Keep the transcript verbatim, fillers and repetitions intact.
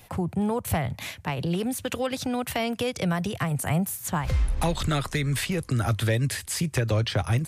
akuten Notfällen. Bei lebensbedrohlichen Notfällen gilt immer die eins eins zwei. Auch nach dem vierten Advent zieht der deutsche Einzelhandel